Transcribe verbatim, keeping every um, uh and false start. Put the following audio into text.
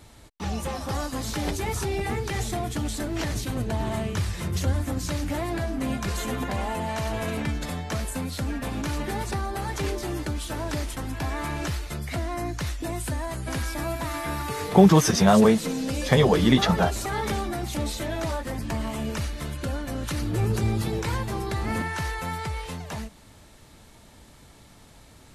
你在花花世界熙然接受众生的青睐，春风掀开了你的裙摆，我在城北某个角落静静独守的窗台，看夜色的小白。公主此行安危，全由我一力承担。